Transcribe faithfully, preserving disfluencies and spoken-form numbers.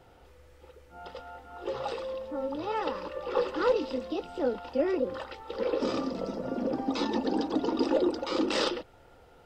Clara, how did you get so dirty?